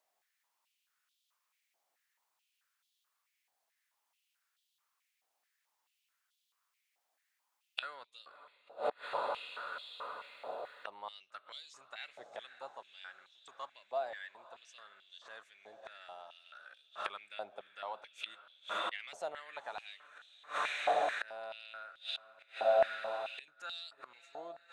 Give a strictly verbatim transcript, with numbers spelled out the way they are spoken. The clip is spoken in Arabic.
أيوه ط طب ما أنت كويس أنت عارف الكلام ده، طب ما يعني المفروض تطبّق بقى، يعني أنت مثلًا شايف إن أنت الكلام ده أنت بتضيّع وقتك فيه، يعني مثلًا أنا هاقول لك على حاجة، آآ أنت المفروض